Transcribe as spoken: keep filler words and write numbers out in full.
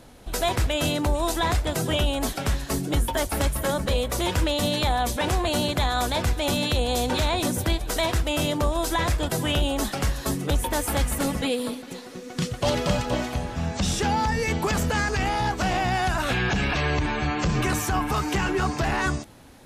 Make me move like a queen. Mister Sex so beat with me, yeah, bring me down, let me in. Yeah, you sweet, make me move like a queen. Mister Sex so beat. Sciogli questa neve che soffoca il mio petto.